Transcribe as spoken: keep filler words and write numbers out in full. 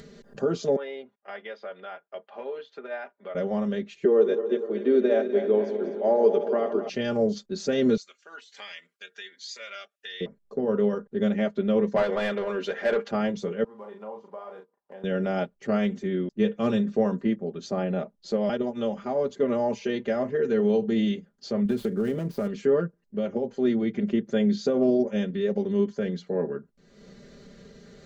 Personally, I guess I'm not opposed to that, but I want to make sure that if we do that, we go through all of the proper channels, the same as the first time that they set up a corridor. They're going to have to notify landowners ahead of time so that everybody knows about it, and they're not trying to get uninformed people to sign up. So I don't know how it's going to all shake out here. There will be some disagreements, I'm sure, but hopefully we can keep things civil and be able to move things forward.